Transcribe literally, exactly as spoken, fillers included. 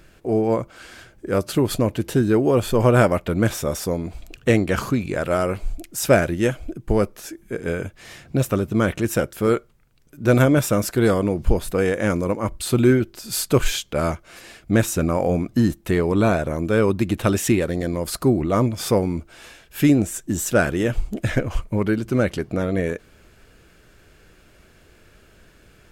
Och jag tror snart i tio år så har det här varit en mässa som engagerar Sverige på ett eh, nästan lite märkligt sätt. För den här mässan skulle jag nog påstå är en av de absolut största mässorna om I T och lärande och digitaliseringen av skolan som finns i Sverige. Och det är lite märkligt när den är